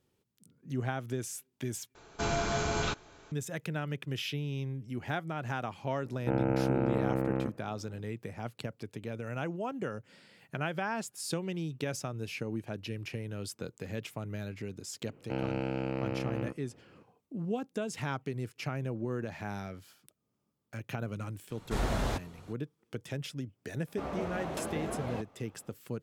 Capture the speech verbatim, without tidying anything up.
you have this this this economic machine. You have not had a hard landing truly after two thousand eight. They have kept it together. And I wonder, and I've asked so many guests on this show, we've had Jim Chanos, the, the hedge fund manager, the skeptic on, on China, is what does happen if China were to have a kind of an unfiltered hard landing? Would it potentially benefit the United States in that it takes the foot